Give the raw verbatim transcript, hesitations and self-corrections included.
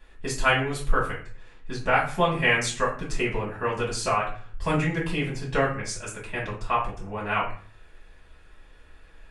His timing was perfect. His back-flung hand struck the table and hurled it aside, plunging the cave into darkness as the candle toppled and went out.